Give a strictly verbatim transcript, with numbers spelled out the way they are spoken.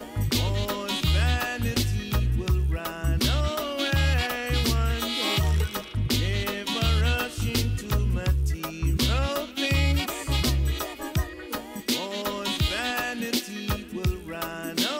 Vanity will run